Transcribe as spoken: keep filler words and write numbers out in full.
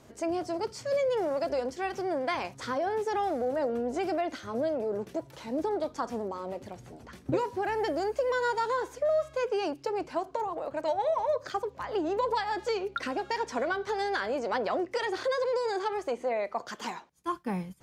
매칭해주고 추리닝 룩에도 연출을 해줬는데 자연스러운 몸의 움직임을 담은 이 룩북 감성조차 저는 마음에 들었습니다. 이 브랜드 눈팅만 하다가 슬로우 스테디에 입점이 되었더라고요. 그래서 어, 어 가서 빨리 입어봐야지. 가격대가 저렴한 편은 아니지만 영끌에서 하나 정도는 사볼 수 있을 것 같아요. Stalkers.